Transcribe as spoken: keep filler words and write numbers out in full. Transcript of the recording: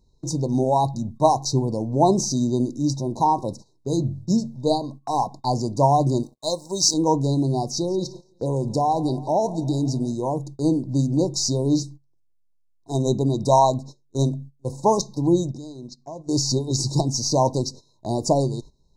to the Milwaukee Bucks, who were the one seed in the Eastern Conference. They beat them up as a dog in every single game in that series. They were a dog in all of the games in New York in the Knicks series, and they've been a dog in the first three games of this series against the Celtics. And I'll tell you,